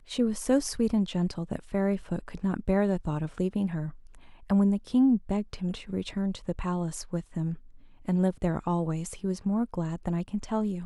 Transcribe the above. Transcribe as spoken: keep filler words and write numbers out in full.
She was so sweet and gentle that Fairyfoot could not bear the thought of leaving her, and when the king begged him to return to the palace with them and live there always, he was more glad than I can tell you.